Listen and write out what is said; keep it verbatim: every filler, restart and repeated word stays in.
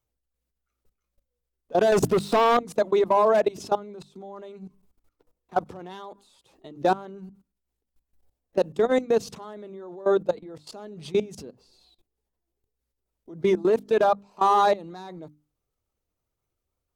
That as the songs that we have already sung this morning have pronounced and done, that during this time in your word that your Son Jesus would be lifted up high and magnified,